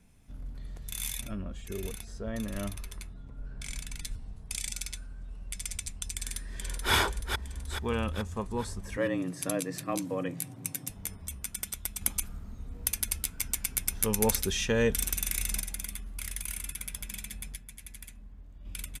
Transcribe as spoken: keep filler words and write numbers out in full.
I'm not sure what to say now. Well, if I've lost the threading inside this hub body, if I've lost the shape,